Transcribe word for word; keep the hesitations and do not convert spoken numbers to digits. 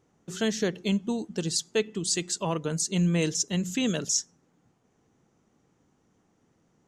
Differentiate into the respective sex organs in males and females.